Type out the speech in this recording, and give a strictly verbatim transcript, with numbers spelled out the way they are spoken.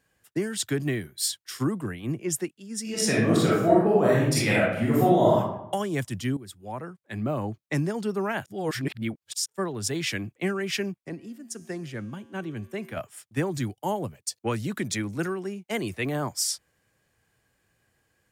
There's good news. TruGreen is the easiest and most affordable way to get a beautiful lawn. All you have to do is water and mow, and they'll do the rest. Fertilization, aeration, and even some things you might not even think of. They'll do all of it, while you can do literally anything else.